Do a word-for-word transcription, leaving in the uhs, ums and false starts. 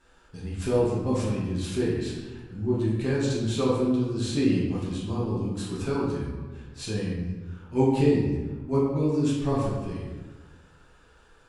Then he fell from buffeting his face, and would to cast himself into the sea, but his Mamelukes withheld him, saying, O king, what will this profit thee?